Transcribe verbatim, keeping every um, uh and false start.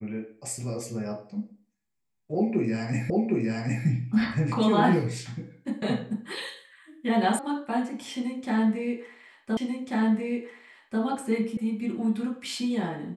Böyle asıla asıla yaptım. Oldu yani. Oldu yani. Demek ki Kolay. oluyormuş. Yani aslında bence kişinin kendi kişinin kendi damak zevki değil bir uyduruk bir şey yani.